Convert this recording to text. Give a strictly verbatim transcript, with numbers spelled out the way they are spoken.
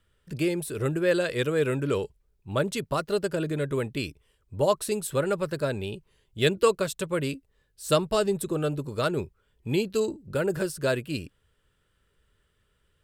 games రెండువేల ఇరవై రెండులో మంచి పాత్రత కలిగినటువంటి బాక్సింగ్ స్వర్ణ పతకాన్ని ఎంతో కష్టపడి సంపాదించుకొన్నందుకు గాను నీతూ ఘణ్ ఘస్ గారికి